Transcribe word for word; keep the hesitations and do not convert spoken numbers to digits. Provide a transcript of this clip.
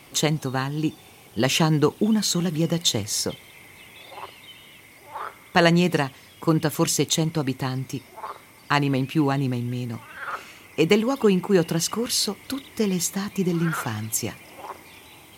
cento valli, lasciando una sola via d'accesso. Palagnedra conta forse cento abitanti, anima in più, anima in meno, ed è il luogo in cui ho trascorso tutte le estati dell'infanzia.